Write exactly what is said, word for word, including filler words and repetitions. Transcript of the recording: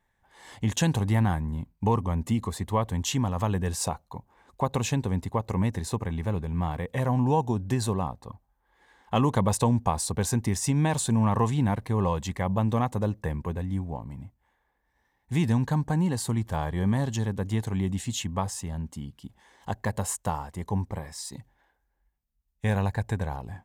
Il centro di Anagni, borgo antico situato in cima alla Valle del Sacco, quattrocentoventiquattro metri sopra il livello del mare, era un luogo desolato. A Luca bastò un passo per sentirsi immerso in una rovina archeologica abbandonata dal tempo e dagli uomini. Vide un campanile solitario emergere da dietro gli edifici bassi e antichi, accatastati e compressi. Era la cattedrale.